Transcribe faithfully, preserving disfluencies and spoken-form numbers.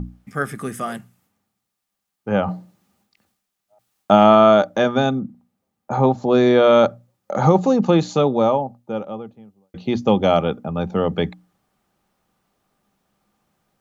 Perfectly fine. Yeah. Uh, and then hopefully, uh, hopefully he plays so well that other teams are like, he still got it, and they throw a big.